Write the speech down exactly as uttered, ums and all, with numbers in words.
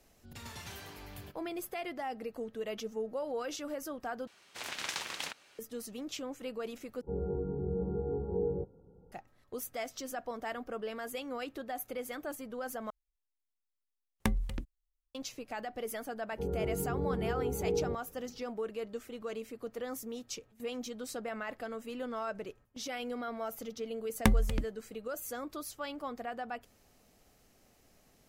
O Ministério da Agricultura divulgou hoje o resultado dos vinte e um frigoríficos. Os testes apontaram problemas em oito das trezentas e duas amostras. Identificada a presença da bactéria Salmonella em sete amostras de hambúrguer do frigorífico Transmite, vendido sob a marca Novilho Nobre. Já em uma amostra de linguiça cozida do Frigo Santos, foi encontrada a bactéria